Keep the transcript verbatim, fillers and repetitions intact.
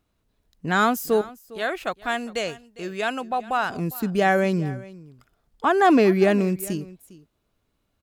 Nanso, yɛrehwɛ kwan dɛ ewia no bɛbɔ a nsu biara nnim. Ɔnam ewia no nti,